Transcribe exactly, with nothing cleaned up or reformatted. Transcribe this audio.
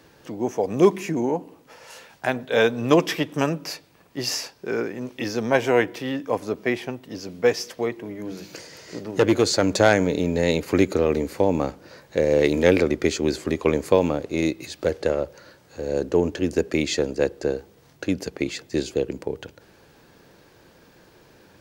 to go for no cure, and uh, no treatment is, uh, in, is the majority of the patient is the best way to use it. To do yeah, it. Because sometimes in, uh, in follicular lymphoma, uh, in elderly patients with follicular lymphoma, it is better uh, don't treat the patient that uh, treat the patient. This is very important.